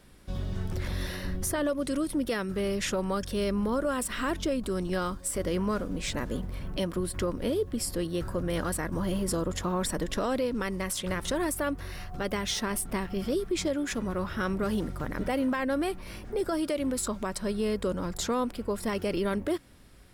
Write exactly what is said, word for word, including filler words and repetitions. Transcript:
سلام و درود میگم به شما که ما رو از هر جای دنیا صدای ما رو میشنوین. امروز جمعه بیست و یکم آذر ماه هزار و چهارصد و چهار. من نسرین افشار هستم و در شصت دقیقه پیش رو شما رو همراهی میکنم. در این برنامه نگاهی داریم به صحبت‌های دونالد ترامپ که گفته اگر ایران به